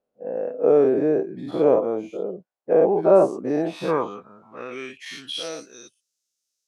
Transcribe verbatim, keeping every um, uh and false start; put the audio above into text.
Ee, öyle bir şey arkadaşlar. Yani bu biraz benim şey oldu. Böyle kültürel